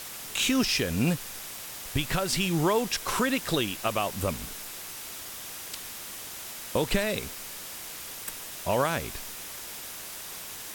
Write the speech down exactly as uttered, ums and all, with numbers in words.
because he wrote critically about them. Okay. All right.